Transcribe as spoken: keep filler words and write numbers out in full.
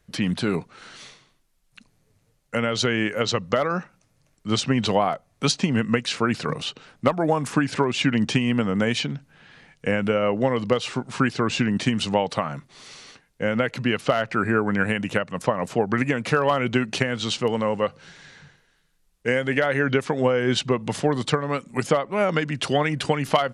team too. And as a as a bettor, this means a lot. This team it makes free throws. Number one free throw shooting team in the nation, and uh, one of the best free throw shooting teams of all time. And that could be a factor here when you're handicapping the Final Four. But again, Carolina, Duke, Kansas, Villanova. And they got here different ways. But before the tournament, we thought, well, maybe twenty, twenty-five